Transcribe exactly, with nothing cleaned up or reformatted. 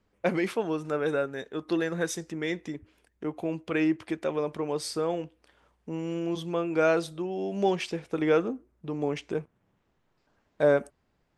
É bem famoso, na verdade, né? Eu tô lendo recentemente, eu comprei porque tava na promoção uns mangás do Monster, tá ligado? Do Monster. É,